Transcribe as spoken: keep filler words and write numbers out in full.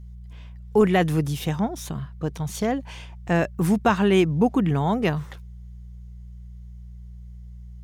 au-delà de vos différences potentielles, euh, vous parlez beaucoup de langues.